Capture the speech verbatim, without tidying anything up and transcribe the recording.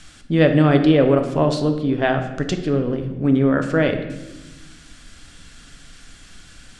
You have no idea what a false look you have, particularly when you are afraid.